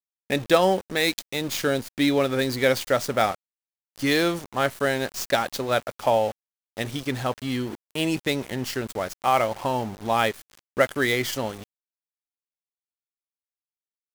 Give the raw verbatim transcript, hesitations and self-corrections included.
And don't make insurance be one of the things you got to stress about. Give my friend Scott Gillette a call, and he can help you anything insurance-wise. Auto, home, life, recreational.